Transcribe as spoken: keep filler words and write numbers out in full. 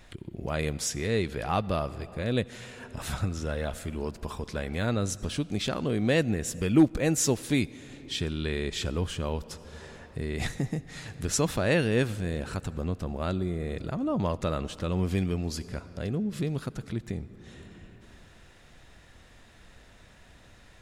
וואי אם סי איי ואבא וכאלה, אבל זה היה אפילו עוד פחות לעניין, אז פשוט נשארנו עם מדנס, בלופ אינסופי של שלוש שעות. בסוף הערב, אחת הבנות אמרה לי, למה לא אמרת לנו שאתה לא מבין במוזיקה? היינו מביאים לך תקליטים.